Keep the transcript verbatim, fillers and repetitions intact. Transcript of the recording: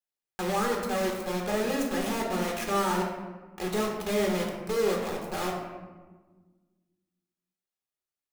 I want to tell you that, but I lose my head when I try. I don't care to make a fool of myself.